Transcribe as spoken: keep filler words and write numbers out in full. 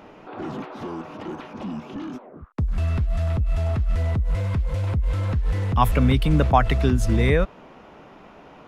After making the particles layer,